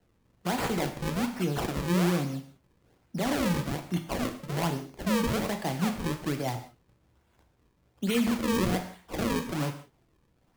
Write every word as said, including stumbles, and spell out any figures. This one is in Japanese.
和紙が響くよというように、誰もが一つであり、近代社会の風景である。芸術には、そうですね。